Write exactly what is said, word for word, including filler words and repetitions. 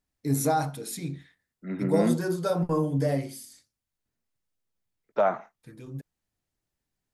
exato, assim, igual os Uhum. dedos da mão, dez, Tá. entendeu?